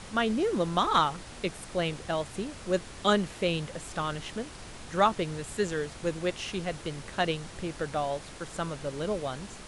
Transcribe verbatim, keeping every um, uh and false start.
"My new mamma!" exclaimed Elsie, with unfeigned astonishment, dropping the scissors with which she had been cutting paper dolls for some of the little ones.